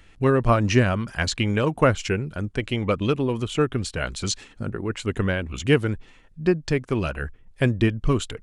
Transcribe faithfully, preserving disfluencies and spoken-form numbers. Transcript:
Whereupon Jem, asking no question and thinking but little of the circumstances under which the command was given, did take the letter and did post it.